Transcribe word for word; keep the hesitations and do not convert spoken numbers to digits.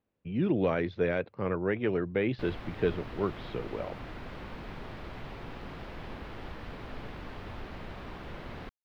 utilize that on a regular basis because it works so well.